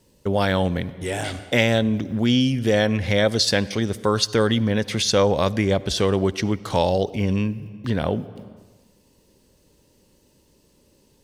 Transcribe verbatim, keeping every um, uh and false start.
to Wyoming. Yeah. And we then have essentially the first thirty minutes or so of the episode of what you would call in, you know,